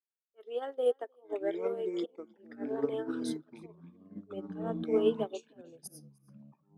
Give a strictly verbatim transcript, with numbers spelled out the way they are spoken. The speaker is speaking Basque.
Herrialdeetako gobernuekin elkarlanean jasotako metadatuen dagokionez.